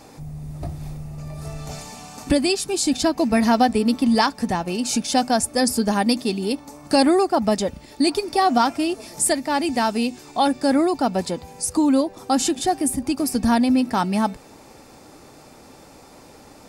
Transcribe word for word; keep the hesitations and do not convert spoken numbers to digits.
प्रदेश में शिक्षा को बढ़ावा देने के लाख दावे, शिक्षा का स्तर सुधारने के लिए करोड़ों का बजट, लेकिन क्या वाकई सरकारी दावे और करोड़ों का बजट स्कूलों और शिक्षा की स्थिति को सुधारने में कामयाब